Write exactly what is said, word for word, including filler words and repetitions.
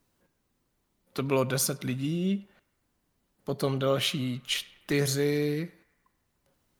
to bylo deset lidí, potom další čtyři